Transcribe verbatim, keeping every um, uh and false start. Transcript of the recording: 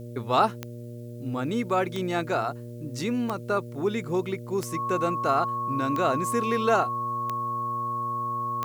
ವಾಹ್, ಮನಿ ಬಾಡ್ಗಿನ್ಯಾಗ ಜಿಮ್ ಮತ್ತ ಪೂಲಿಗ್ ಹೋಗ್ಲಿಕ್ಕೂ ಸಿಗ್ತದಂತ ನಂಗ ಅನಸಿರ್ಲಿಲ್ಲಾ.